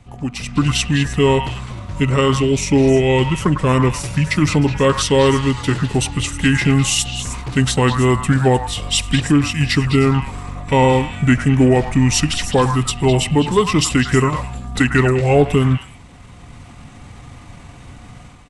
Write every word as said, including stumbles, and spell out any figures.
which is pretty sweet. Uh, it has also uh, different kind of features on the back side of it, technical specifications, things like the three watt speakers, each of them. Uh, they can go up to sixty-five decibels, but let's just take it, take it all out and